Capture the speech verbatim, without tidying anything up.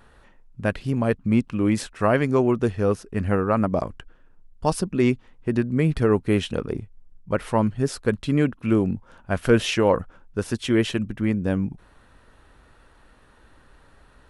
that he might meet Louise driving over the hills in her runabout. Possibly he did meet her occasionally, but from his continued gloom, I felt sure the situation between them